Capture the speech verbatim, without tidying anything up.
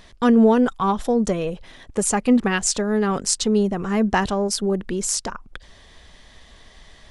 On one awful day, the second master announced to me that my battles would be stopped.